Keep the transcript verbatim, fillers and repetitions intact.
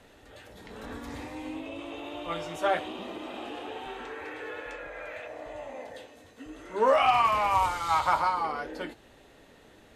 Oh, he's inside. Rah! I took